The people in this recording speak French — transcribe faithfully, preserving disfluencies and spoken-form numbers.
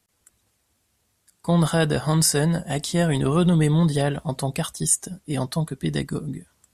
Konrad Hansen acquiert une renommée mondiale en tant qu'artiste et en tant que pédagogue.